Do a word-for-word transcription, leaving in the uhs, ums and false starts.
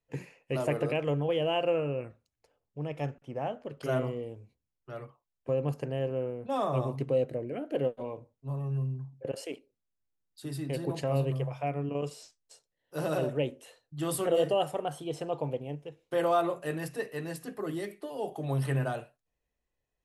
La Exacto, verdad. Carlos. No voy a dar una cantidad Claro, porque claro. podemos tener algún No, tipo de problema, pero, no, no, no, no. pero sí, Sí, sí, he sí, no escuchado pasa de que nada. bajaron los, el rate. Yo Pero de soñé, todas formas sigue siendo conveniente. pero a lo- en este, en este proyecto o como en general.